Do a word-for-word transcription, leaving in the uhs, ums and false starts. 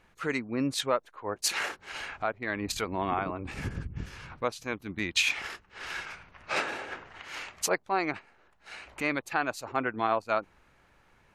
Pretty windswept courts out here on eastern Long Island, West Hampton Beach. It's like playing a game of tennis a hundred miles out